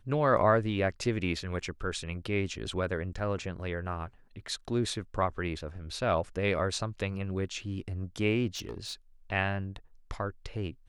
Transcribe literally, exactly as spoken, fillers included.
Nor are the activities in which a person engages, whether intelligently or not, exclusive properties of himself. They are something in which he engages and partakes.